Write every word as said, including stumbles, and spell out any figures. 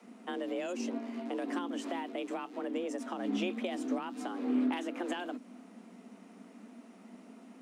down to the ocean. And to accomplish that, they drop one of these. It's called a G P S drop zone. As it comes out of the